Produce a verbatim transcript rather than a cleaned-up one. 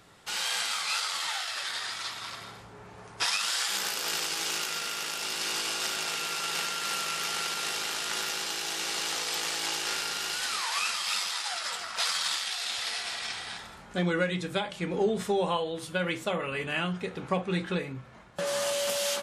Then we're ready to vacuum all four holes very thoroughly now, get them properly clean.